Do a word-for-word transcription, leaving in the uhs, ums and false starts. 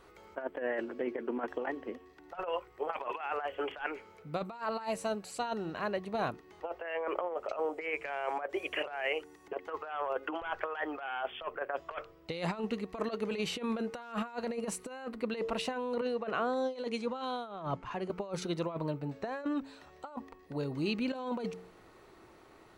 Tata dari Keduma Kelantan. Halo, nga baba license san. Baba license san, anak jubab. Tata ngan ong ka ong de ka madi tharai, nato ka Duma Kelan ba sob ka kot. Te hang tu ki perlu ke beli sim bentah ha ka ni gastap ke beli persang ru ban ai lagi jubab. Har ka pos ke jurwa bangan bentam up where we belong by